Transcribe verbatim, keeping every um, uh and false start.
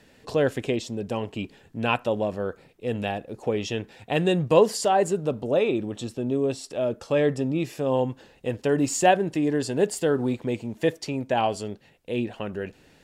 Clarification, the donkey, not the lover in that equation. And then Both Sides of the Blade, which is the newest uh, Claire Denis film, in thirty-seven theaters in its third week, making fifteen thousand eight hundred.